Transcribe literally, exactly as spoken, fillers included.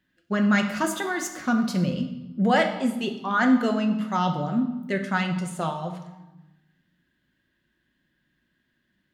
When my customers come to me, what is the ongoing problem they're trying to solve?